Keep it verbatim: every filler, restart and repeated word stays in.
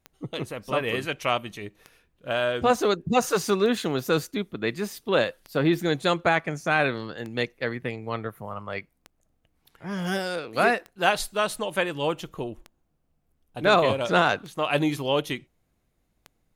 Like I said, but it is a trapeze. Um, plus, it was, plus the solution was so stupid. They just split, so he's going to jump back inside of him and make everything wonderful. And I'm like, uh, what? Yeah, that's that's not very logical. I don't no, get it. it's not. It's not in his logic.